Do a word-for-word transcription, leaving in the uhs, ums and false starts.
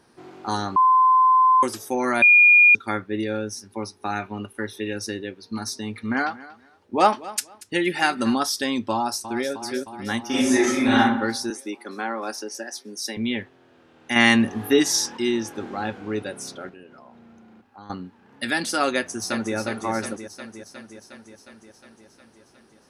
Um, Forza four, I did car videos, and Forza five, one of the first videos I did was Mustang Camaro. Well, here you have the Mustang Boss three oh two from nineteen sixty-nine versus the Camaro S S S from the same year. And this is the rivalry that started it all. Um, eventually I'll get to some of the other cars that